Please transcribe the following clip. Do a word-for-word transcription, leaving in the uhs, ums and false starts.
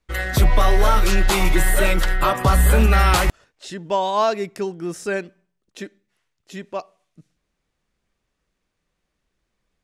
Чыпалағың тигізсең апасына. Чыбағы кылгысен. Чипа.